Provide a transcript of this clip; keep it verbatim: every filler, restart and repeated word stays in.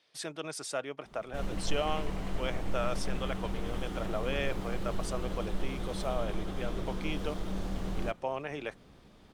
siento necesario prestarles atención, puedes estar haciendo la comida mientras la ves, puedes estar pasando el coletico, ¿sabes? Limpiando un poquito y la pones y la